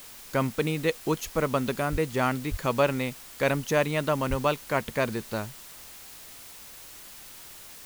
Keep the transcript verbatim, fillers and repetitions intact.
Company ਦੇ ਉੱਚ ਪ੍ਰਬੰਧਕਾਂ ਦੇ ਜਾਣ ਦੀ ਖ਼ਬਰ ਨੇ ਕਰਮਚਾਰੀਆਂ ਦਾ ਮਨੋਬਲ ਘੱਟ ਕਰ ਦਿੱਤਾ।